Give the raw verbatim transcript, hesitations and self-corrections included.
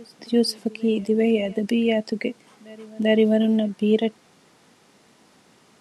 އުސްތާދު ޔޫސުފަކީ ދިވެހި އަދަބިއްޔާތުގެ ދަރިވަރުންނަށް ބީރަ